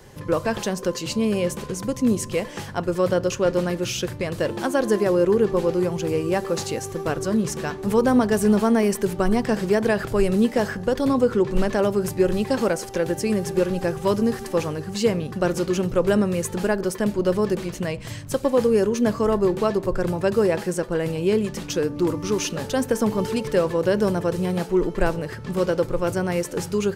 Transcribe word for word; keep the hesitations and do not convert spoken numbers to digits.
W blokach często ciśnienie jest zbyt niskie, aby woda doszła do najwyższych pięter, a zardzewiałe rury powodują, że jej jakość jest bardzo niska. Woda magazynowana jest w baniakach, wiadrach, pojemnikach, betonowych lub metalowych zbiornikach oraz w tradycyjnych zbiornikach wodnych tworzonych w ziemi. Bardzo dużym problemem jest brak dostępu do wody pitnej, co powoduje różne choroby układu pokarmowego, jak zapalenie jelit czy dur brzuszny. Częste są konflikty o wodę do nawadniania pól uprawnych. Woda doprowadzana jest z dużych